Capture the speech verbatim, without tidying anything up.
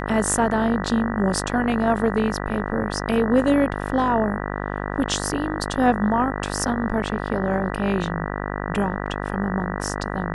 As Sadaijin was turning over these papers, a withered flower, which seems to have marked some particular occasion, dropped from amongst them.